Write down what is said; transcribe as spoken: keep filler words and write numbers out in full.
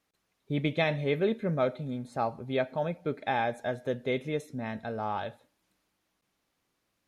He began heavily promoting himself via comic book ads as the deadliest man alive.